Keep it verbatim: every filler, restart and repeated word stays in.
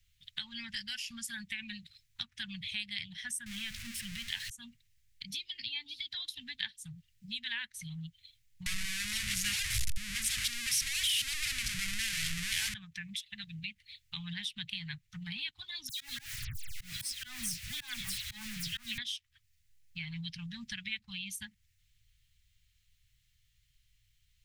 او اللي ما تقدرش مثلا تعمل اكتر من حاجه، اللي حاسه ان هي تكون في البيت احسن، دي من يعني دي تقعد في البيت احسن. دي بالعكس يعني بالظبط بالظبط ما بسمعش نبره متدنيه، يعني هي قاعده ما بتعملش حاجه في البيت او ملهاش مكانه. طب ما هي كونها زوجه واسره ومسؤوله عن اطفال وبتربي نشء يعني وبتربيهم تربيه كويسه،